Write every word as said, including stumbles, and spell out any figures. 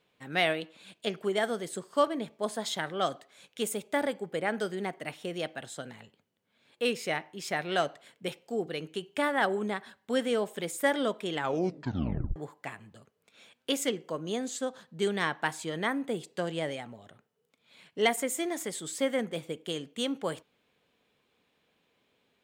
a Mary el cuidado de su joven esposa Charlotte, que se está recuperando de una tragedia personal. Ella y Charlotte descubren que cada una puede ofrecer lo que la otra está buscando. Es el comienzo de una apasionante historia de amor. Las escenas se suceden desde que el tiempo está